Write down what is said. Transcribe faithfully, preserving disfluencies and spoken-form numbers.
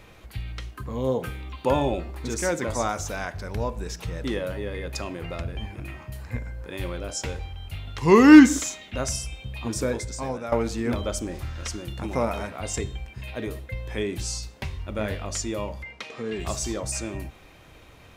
Boom. Boom. This Just guy's a class act. I love this kid. Yeah, yeah, yeah. Tell me about it. You know. But anyway, that's it. Peace. That's I'm was supposed that, to say. Oh, that. that was you. No, that's me. That's me. Come I thought on. I, I say, I do. Peace. I bet I'll see y'all. Peace. I'll see y'all soon.